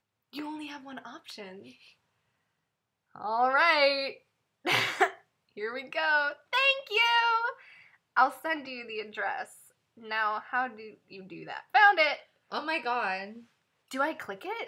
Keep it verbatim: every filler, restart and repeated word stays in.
You only have one option. All right. Here we go. Thank you. I'll send you the address. Now, how do you do that? Found it. Oh my god. Do I click it?